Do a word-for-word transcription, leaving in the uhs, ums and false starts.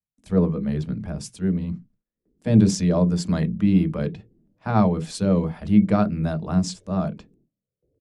Thrill of amazement passed through me. Fantasy all this might be, but how, if so, had he gotten that last thought?